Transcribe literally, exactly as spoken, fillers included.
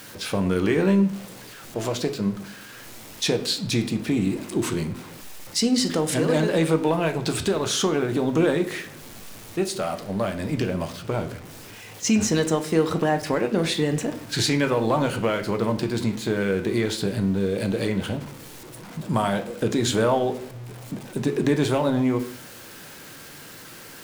Van de leerling? Of was dit een ChatGPT-oefening? Zien ze het al veel? En, en even belangrijk om te vertellen, sorry dat ik je onderbreek. Dit staat online en iedereen mag het gebruiken. Zien ze het al veel gebruikt worden door studenten? Ze zien het al langer gebruikt worden, want dit is niet uh, de eerste en de, en de enige. Maar het is wel, dit is wel in een nieuwe